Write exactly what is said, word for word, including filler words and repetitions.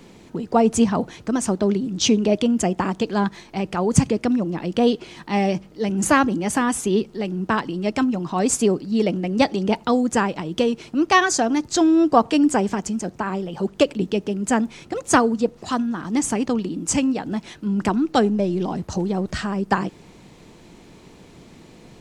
回歸之後，咁啊受到連串嘅經濟打擊啦，誒九七嘅金融危機，誒零三年嘅沙士，零八年嘅金融海嘯，二零零一年嘅歐債危機，咁加上咧中國經濟發展就帶嚟好激烈嘅競爭，咁就業困難咧使到年青人咧唔敢對未來抱有太大